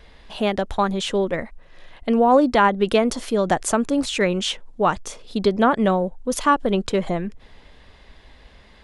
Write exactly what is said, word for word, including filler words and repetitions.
hand upon his shoulder, and Wali Dad began to feel that something strange, what, he did not know, was happening to him.